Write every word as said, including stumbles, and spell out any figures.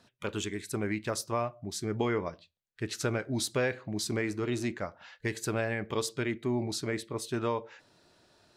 Pretože keď chceme víťazstva, musíme bojovať. Keď chceme úspech, musíme ísť do rizika. Keď chceme, neviem, prosperitu, musíme ísť proste do